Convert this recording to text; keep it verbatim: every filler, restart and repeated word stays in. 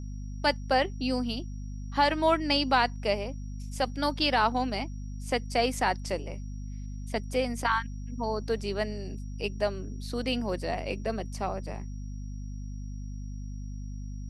पथ पर यूं ही हर मोड़ नई बात कहे, सपनों की राहों में सच्चाई साथ चले। सच्चे इंसान हो तो जीवन एकदम सूदिंग हो जाए, एकदम अच्छा हो जाए।